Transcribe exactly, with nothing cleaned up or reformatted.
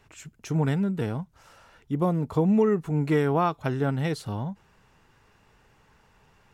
주, 주문했는데요. 이번 건물 붕괴와 관련해서